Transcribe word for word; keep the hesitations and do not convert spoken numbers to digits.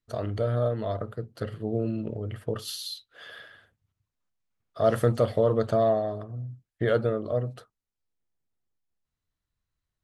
عندها معركة الروم والفرس. عارف انت الحوار بتاع في أدنى الأرض؟